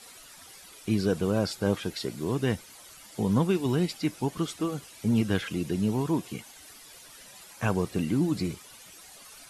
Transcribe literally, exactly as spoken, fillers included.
И за два оставшихся года у новой власти попросту не дошли до него руки. А вот люди...